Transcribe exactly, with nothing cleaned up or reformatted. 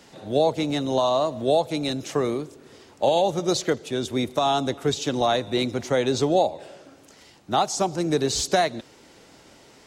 walking in love, walking in truth. All through the Scriptures, we find the Christian life being portrayed as a walk, not something that is stagnant.